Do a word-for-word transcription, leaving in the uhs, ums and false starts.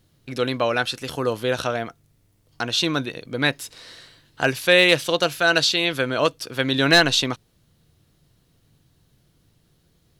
גדולים בעולם שהצליחו להוביל אחריהם. אנשים, באמת, אלפי, עשרות אלפי אנשים ומאות ומיליוני אנשים.